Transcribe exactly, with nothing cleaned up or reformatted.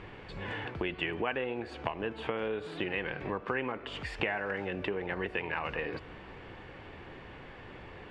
We do weddings, bar mitzvahs, you name it. We're pretty much scattering and doing everything nowadays.